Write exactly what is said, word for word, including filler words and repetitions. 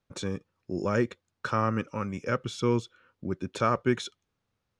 content, like, comment on the episodes with the topics